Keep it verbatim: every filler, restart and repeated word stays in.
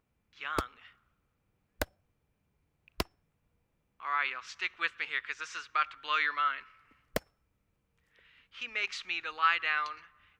young. Alright, y'all, stick with me here because this is about to blow your mind. He makes me to lie down